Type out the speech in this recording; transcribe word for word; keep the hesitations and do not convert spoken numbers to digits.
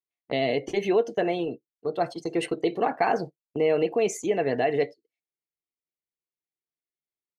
Eh, teve outro também, outro artista que eu escutei por um acaso, né, eu nem conhecia na verdade, já